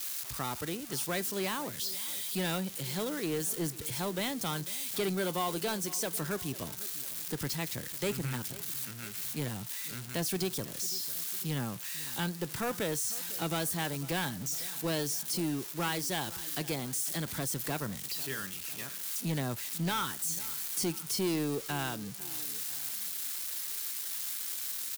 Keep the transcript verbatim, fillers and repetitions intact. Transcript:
property that's rightfully ours. You know, Hillary is, is hell-bent on getting rid of all the guns except for her people to protect her. They can have them. Mm-hmm. You know, mm-hmm. That's ridiculous. You know, um, the purpose of us having guns was to rise up against an oppressive government. Tyranny, yeah. You know, not to, to um,